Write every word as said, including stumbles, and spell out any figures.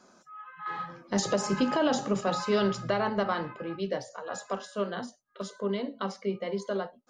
Especifica les professions d'ara endavant prohibides a les persones responent als criteris de la llei.